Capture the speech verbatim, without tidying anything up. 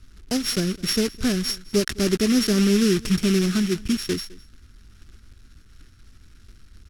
Also, a silk purse, worked by the demoiselle Marie containing a hundred pieces.